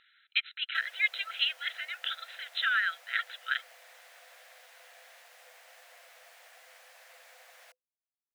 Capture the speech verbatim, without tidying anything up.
It's because you're too heedless and impulsive, child. That's what.